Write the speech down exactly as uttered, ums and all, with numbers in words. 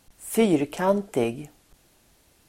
fyrkantig